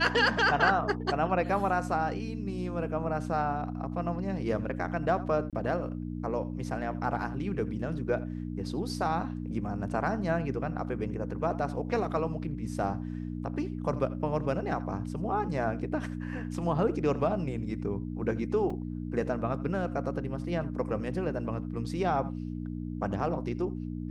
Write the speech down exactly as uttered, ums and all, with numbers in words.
karena karena mereka merasa ini mereka merasa apa namanya ya mereka akan dapat, padahal kalau misalnya para ahli udah bilang juga ya susah, gimana caranya gitu kan, A P B N kita terbatas. Oke lah kalau mungkin bisa, tapi korban pengorbanannya apa? Semuanya kita semua hal kita korbanin gitu. Udah gitu kelihatan banget bener kata tadi Mas Rian, programnya aja kelihatan banget belum siap. Padahal waktu itu